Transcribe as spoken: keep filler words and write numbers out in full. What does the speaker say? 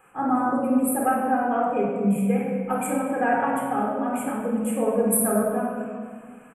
Ama bugün bir sabah kahvaltı ettim işte. Akşama kadar aç kaldım. Akşamda bir çorba, bir salata.